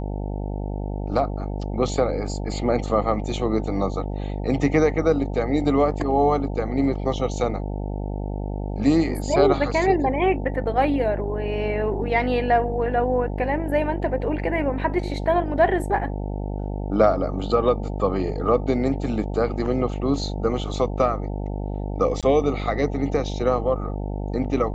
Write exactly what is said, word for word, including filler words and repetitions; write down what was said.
لا بص، انا اس- اسمع، انت ما فهمتيش وجهة النظر. انت كده كده اللي بتعمليه دلوقتي هو هو اللي بتعمليه من اتناشر سنة. ليه ازاي؟ سارة اذا كان حسيتك؟ المناهج بتتغير و... ويعني لو لو الكلام زي ما انت بتقول كده يبقى محدش يشتغل مدرس بقى. لا لا، مش ده الرد الطبيعي. الرد ان انت اللي بتاخدي منه فلوس ده مش قصاد تعبك، ده قصاد الحاجات اللي انت هتشتريها بره. انت لو